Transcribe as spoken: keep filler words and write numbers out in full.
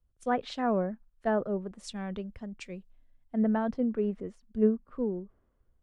A slight shower fell over the surrounding country, and the mountain breezes blew cool